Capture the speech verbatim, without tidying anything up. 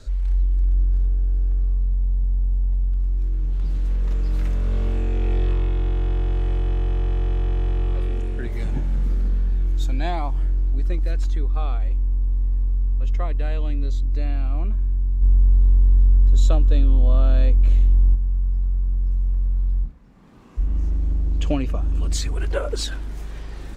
Pretty good. So now we think that's too high. Let's try dialing this down to something like twenty-five. Let's see what it does.